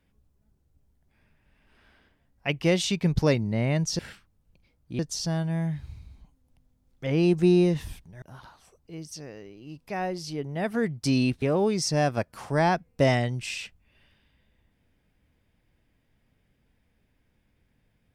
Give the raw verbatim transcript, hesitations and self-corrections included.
I guess she can play Nancy at center. Maybe if it's a, you guys, you're never deep. You always have a crap bench.